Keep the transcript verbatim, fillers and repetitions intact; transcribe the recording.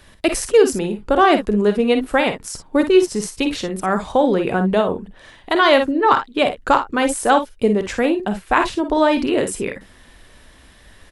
Excuse me, but I have been living in France, where these distinctions are wholly unknown, and I have not yet got myself in the train of fashionable ideas here.